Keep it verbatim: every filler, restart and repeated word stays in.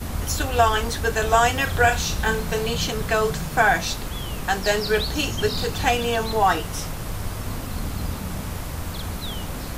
so lines with a liner brush and Venetian gold first, and then repeat with titanium white.